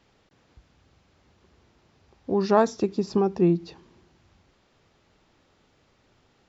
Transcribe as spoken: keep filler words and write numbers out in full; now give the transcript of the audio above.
ужастики смотреть